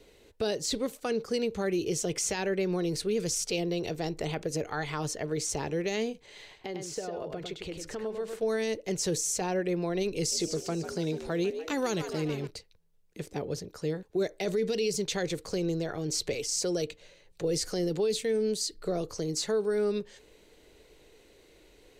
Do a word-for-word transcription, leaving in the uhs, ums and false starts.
But Super Fun Cleaning Party is like Saturday mornings. We have a standing event that happens at our house every Saturday. And, and so, so a bunch, bunch of kids, kids come, come over for it. And so Saturday morning is Super Fun, Fun Cleaning Party, party, ironically named, if that wasn't clear, where everybody is in charge of cleaning their own space. So like boys clean the boys' rooms, girl cleans her room.